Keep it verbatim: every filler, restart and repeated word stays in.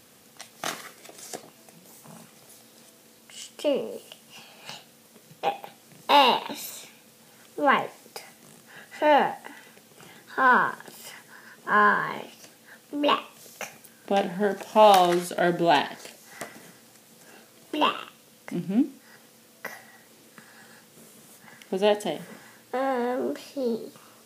T S white hair, paws, eyes, black. But her paws are black. Black. Mm-hmm. What does that say? Um, P.